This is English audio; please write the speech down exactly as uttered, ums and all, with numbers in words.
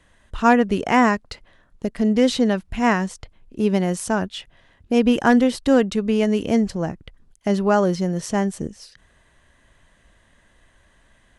Part of the act, the condition of past, even as such, may be understood to be in the intellect as well as in the senses.